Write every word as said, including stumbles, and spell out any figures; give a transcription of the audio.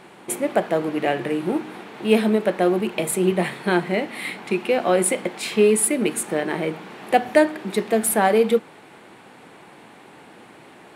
इसमें पत्ता गोभी डाल रही हूँ। ये हमें पत्ता गोभी ऐसे ही डालना है, ठीक है, और इसे अच्छे से मिक्स करना है तब तक जब तक सारे जो